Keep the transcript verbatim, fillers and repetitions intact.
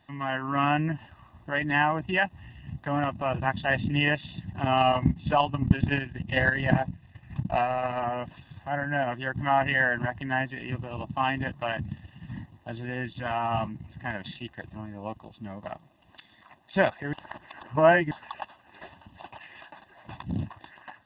My run right now with you, going up uh, the backside of Sanitas. Um, seldom visited the area. Uh, I don't know, if you ever come out here and recognize it, you'll be able to find it, but as it is, um, it's kind of a secret that only the locals know about. So, here we go.